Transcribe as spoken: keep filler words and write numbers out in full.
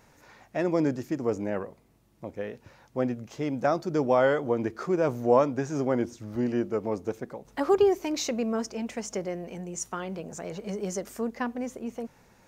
and when the defeat was narrow. Okay? When it came down to the wire, when they could have won, this is when it's really the most difficult. Who do you think should be most interested in, in these findings? Is, is it food companies that you think?